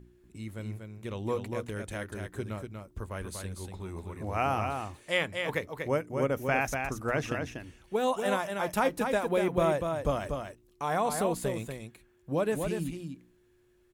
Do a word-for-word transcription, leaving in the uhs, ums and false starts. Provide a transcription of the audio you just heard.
even, even get a look, get a look at their at attacker. They could not, could not provide, provide a single, single clue of what he was. Wow. And, and okay, okay. What, what, what a fast, fast progression. progression. Well, well, and I, and I, I typed, I typed it that, it way, that way, but, but, but I also, I also think, think, what if what he... If he